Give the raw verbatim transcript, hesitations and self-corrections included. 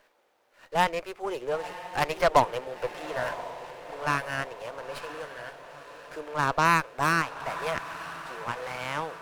และอันนี้พี่พูดอีกเรื่องอันนี้จะบอกในมุมเป็นพี่นะมึงลางานอย่างเงี้ยมันไม่ใช่เรื่องนะคือมึงลาบ้างได้แต่เนี้ยกี่วันแล้ว